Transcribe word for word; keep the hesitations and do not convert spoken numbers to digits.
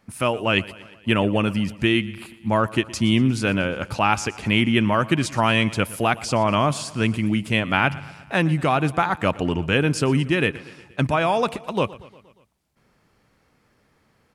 felt like, you know, one of these big market teams and a, a classic Canadian market is trying to flex on us, thinking we can't match. And you got his back up a little bit, and so he did it. And by all accounts, look,